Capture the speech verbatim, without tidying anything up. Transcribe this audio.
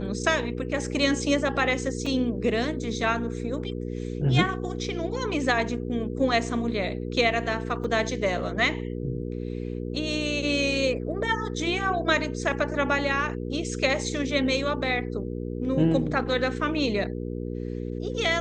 sabe? Porque as criancinhas aparecem assim, grandes já no filme, uhum. e ela continua a amizade com, com essa mulher, que era da faculdade dela, né? E um belo dia o marido sai para trabalhar e esquece o Gmail aberto no hum. computador da família. E ela